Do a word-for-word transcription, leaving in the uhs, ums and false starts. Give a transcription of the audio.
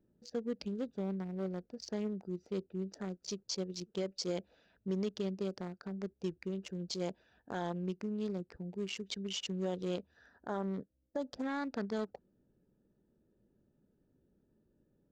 Sabu Tingu Zon Nalo Lata Sayum Guise Gun Cha Chik Cheb Jikeb Je Mine Kende Ta Kambu Dip Gun Chung Je Migungi La Kyunggu Shuk Chimbu Chungya Je Ta Kyan Tanda